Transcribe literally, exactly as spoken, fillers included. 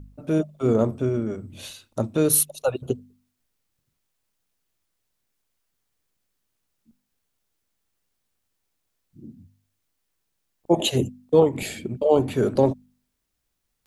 Un peu, un peu, un peu soft avec tes- Ok, donc, donc, donc,